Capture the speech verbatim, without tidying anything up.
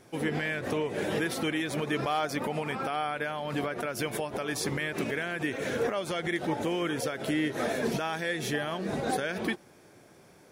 Movimento desse turismo de base comunitária, onde vai trazer um fortalecimento grande para os agricultores aqui da região, certo?